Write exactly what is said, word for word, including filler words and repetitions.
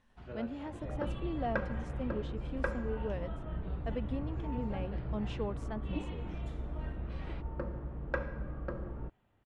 When he has successfully learned to distinguish a few single words, a beginning can be made on short sentences.